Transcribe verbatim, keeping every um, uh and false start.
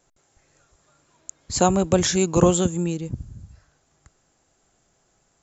самые большие грозы в мире